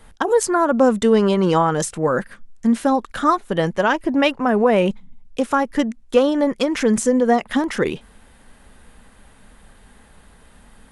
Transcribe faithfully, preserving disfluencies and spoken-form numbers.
I was not above doing any honest work, and felt confident that I could make my way if I could gain an entrance into that country.